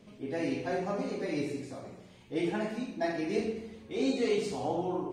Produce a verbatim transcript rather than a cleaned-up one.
এটা এ ফাইভ হবে, এটা এ সিক্স হবে। এইখানে কি না এদের এই যে এই সহবর্গ